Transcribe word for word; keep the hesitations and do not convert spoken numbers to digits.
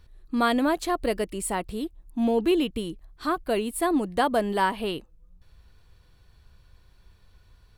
मानवाच्या प्रगतीसाठी मोबिलिटी हा कळीचा मुद्दा बनला आहे.